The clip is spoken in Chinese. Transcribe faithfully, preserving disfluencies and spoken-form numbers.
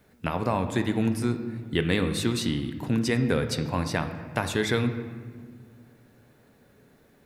拿不到最低工资，也没有休息空间的情况下，大学生